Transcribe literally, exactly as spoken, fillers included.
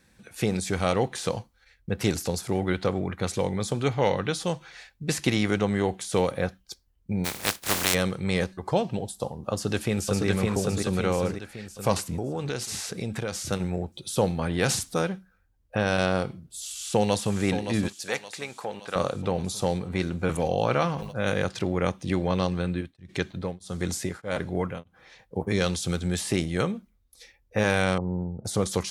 finns ju här också med tillståndsfrågor utav olika slag. Men som du hörde så beskriver de ju också ett, ett problem med ett lokalt motstånd. Alltså det finns en alltså dimension det finns en, som det rör det finns en, fastboendes intressen mot sommargäster. Eh, sådana som vill såna utveckling som, kontra de som vill bevara. Eh, jag tror att Johan använde uttrycket de som vill se skärgården och ön som ett museum. Eh, som ett sorts